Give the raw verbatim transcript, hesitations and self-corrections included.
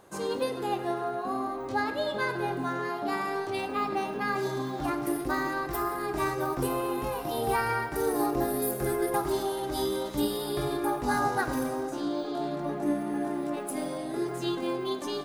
知るけど終わりまではやめられない役場なので役を結ぶときに人はまぶし